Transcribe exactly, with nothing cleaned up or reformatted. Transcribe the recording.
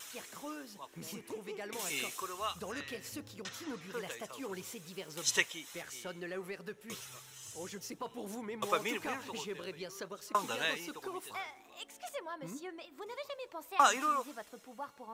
pierre creuse se trouve également un coffre dans lequel ceux qui ont inauguré la statue ont laissé divers objets. Personne ne l'a ouvert depuis. Oh, je ne sais pas pour vous, mais moi, en tout cas, j'aimerais bien savoir ce qu'il y a dans ce coffre. Euh, excusez-moi, monsieur, mais vous n'avez jamais pensé à utiliser votre pouvoir pour